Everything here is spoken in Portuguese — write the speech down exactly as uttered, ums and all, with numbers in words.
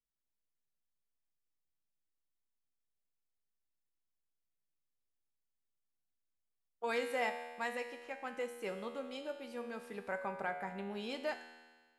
Pois é, mas aí o que que aconteceu? No domingo eu pedi ao meu filho para comprar carne moída.